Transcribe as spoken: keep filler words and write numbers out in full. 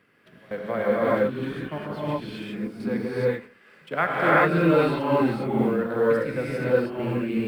Jack does